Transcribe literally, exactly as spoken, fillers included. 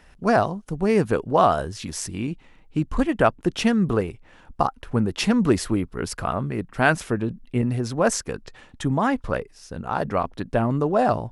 Well, the way of it was, you see, he put it up the chimbley, but when the chimbley sweepers come, it transferred it in his waistcoat to my place, and I dropped it down the well.